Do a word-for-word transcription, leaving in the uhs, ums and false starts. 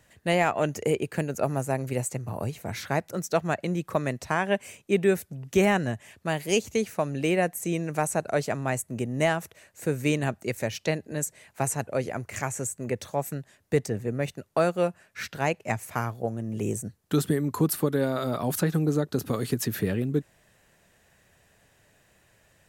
Naja, und äh, ihr könnt uns auch mal sagen, wie das denn bei euch war. Schreibt uns doch mal in die Kommentare. Ihr dürft gerne mal richtig vom Leder ziehen. Was hat euch am meisten genervt? Für wen habt ihr Verständnis? Was hat euch am krassesten getroffen? Bitte, wir möchten eure Streikerfahrungen lesen. Du hast mir eben kurz vor der äh, Aufzeichnung gesagt, dass bei euch jetzt die Ferien beginnen.